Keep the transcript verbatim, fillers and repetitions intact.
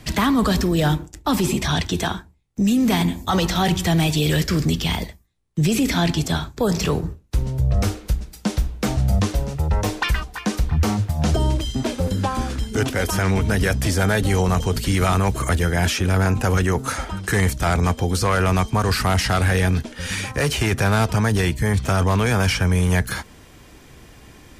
Támogatója a Visit Hargita. Minden, amit Hargita megyéről tudni kell. visit hargita pont ru. öt perccel múlt negyed tizenegy, jó napot kívánok, Agyagási Levente vagyok. Könyvtárnapok zajlanak Marosvásárhelyen. Egy héten át a megyei könyvtárban olyan események